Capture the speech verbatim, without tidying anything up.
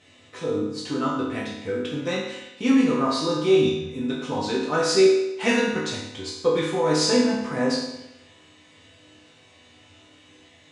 clothes to an under-petticoat, and then, hearing a rustle again in the closet, I say, "Heaven protect us," but before I say my prayers,